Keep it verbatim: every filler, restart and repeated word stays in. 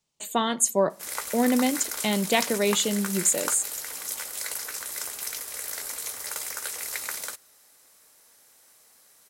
fonts for ornament and decoration uses.